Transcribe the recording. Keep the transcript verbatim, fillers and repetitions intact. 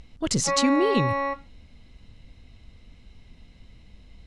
What is it you mean?